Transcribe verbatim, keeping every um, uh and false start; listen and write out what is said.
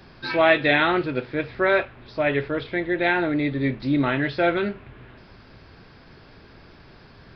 Slide down to the fifth fret, slide your first finger down, and we need to do D minor seven.